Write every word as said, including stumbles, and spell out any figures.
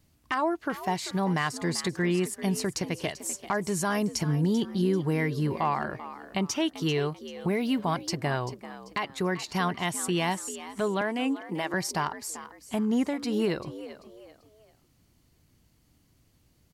Our professional master's degrees and certificates are designed to meet you where you are and take you where you want to go. At Georgetown S C S, the learning never stops, and neither do you.